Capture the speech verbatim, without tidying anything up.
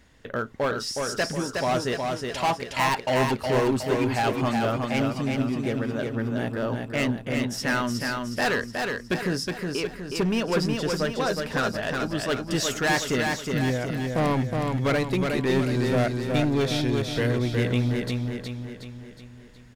Or, or, or step into a closet, closet, talk, talk at all the clothes that you have hung up, anything you can do to get rid of that, rid of that go, and and it sounds sounds better, better because because it, to me it wasn't just like was kind of bad. It was like distracted. Yeah. Um, but I think it is English is barely getting.